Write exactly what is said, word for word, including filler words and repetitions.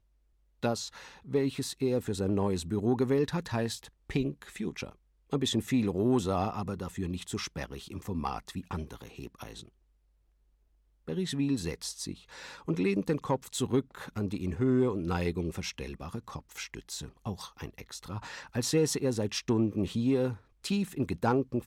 Das, welches er für sein neues Büro gewählt hat, heißt Pink Future. Ein bisschen viel rosa, aber dafür nicht so sperrig im Format wie andere Hebeisen. Beriswil setzt sich und lehnt den Kopf zurück an die in Höhe und Neigung verstellbare Kopfstütze, auch ein Extra, als säße er seit Stunden hier, tief in Gedanken